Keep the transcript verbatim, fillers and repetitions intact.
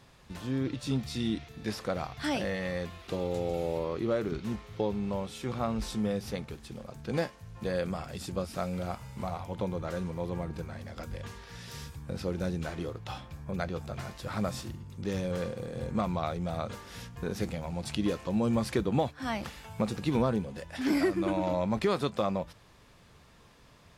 じゅういちにちですから、はい、えー、っといわゆる日本の主犯指名選挙っていうのがあってね、で、まあ、石破さんが、まあ、ほとんど誰にも望まれてない中で総理大臣になりよるとなりよったなっていう話で、まあまあ今世間は持ちきりやと思いますけども、はい、まあ、ちょっと気分悪いのであの、まあ、今日はちょっとあの